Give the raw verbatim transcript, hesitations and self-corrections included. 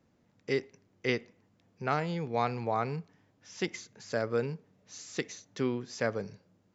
eight eight nine one one six seven six two seven